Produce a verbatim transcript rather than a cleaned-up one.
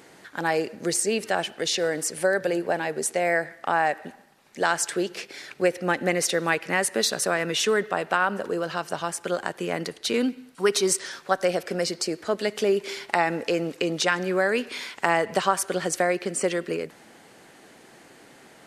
And I received that assurance verbally when I was there uh, last week with Minister Mike Nesbitt. So I am assured by B A M that we will have the hospital at the end of June, which is what they have committed to publicly um, in, in January. Uh, the hospital has very considerably